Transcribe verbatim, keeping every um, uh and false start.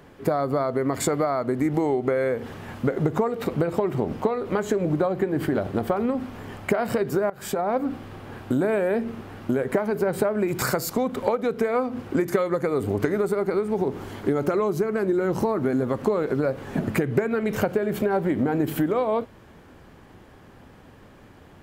תאווה, במחשבה, בדיבור, ב, ב, בכל, בכל תחום. כל מה שמוגדר כנפילה. נפלנו? קח את זה עכשיו ל... קח את זה עכשיו להתחזקות עוד יותר להתקרב לקדוש ברוך הוא. תגיד עושה לקדוש ברוך הוא, אם אתה לא עוזר לי אני לא יכול, ולבקור, כבן המתחטא לפני אביו. מהנפילות